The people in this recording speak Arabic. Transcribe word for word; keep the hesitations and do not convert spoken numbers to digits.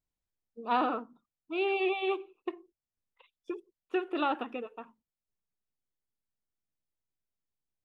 اه. شفت شفت لقطة كده، صح.